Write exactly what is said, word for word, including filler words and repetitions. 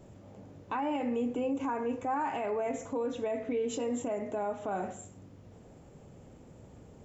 I am meeting Tamika at West Coast Recreation Centre first